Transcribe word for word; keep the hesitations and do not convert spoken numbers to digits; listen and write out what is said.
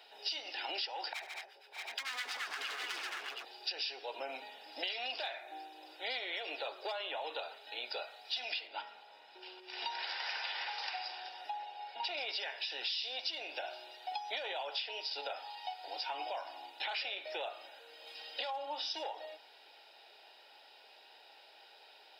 进堂小楷，这是我们明代御用的官窑的一个精品了。这一件是西晋的越窑青瓷的古仓罐，它是一个雕塑